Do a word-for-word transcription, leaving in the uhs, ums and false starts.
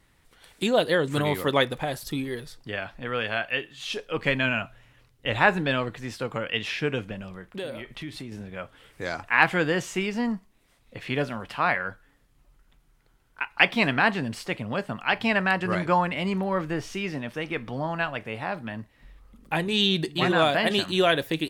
Eli's era has been over for like the past two years. Yeah, it really has. It sh- okay, no, no, no. It hasn't been over because he's still quarterback. It should have been over two, yeah. year, two seasons ago. Yeah. After this season, if he doesn't retire, I, I can't imagine them sticking with him. I can't imagine right. them going any more of this season if they get blown out like they have been. I need Eli. I need him? Eli to figure